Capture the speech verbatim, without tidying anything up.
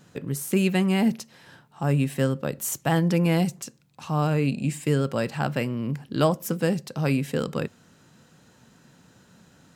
receiving it, how you feel about spending it, how you feel about having lots of it, how you feel about